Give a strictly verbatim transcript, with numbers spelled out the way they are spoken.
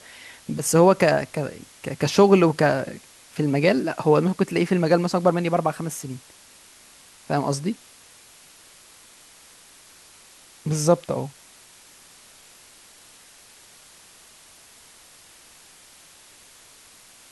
بس هو ك... ك... ك- كشغل وك في المجال، لا هو ممكن تلاقيه في المجال مثلا اكبر مني باربع خمس سنين. فاهم قصدي؟ بالظبط اه.